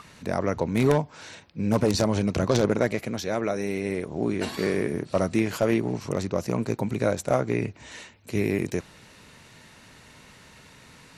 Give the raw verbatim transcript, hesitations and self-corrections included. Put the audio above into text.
de hablar conmigo, no pensamos en otra cosa. Es verdad que es que no se habla de, uy, es que para ti, Javi, uf, la situación, qué complicada está, que, que te...